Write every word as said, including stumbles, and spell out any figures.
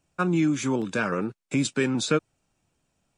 Unusual Darren, he's been so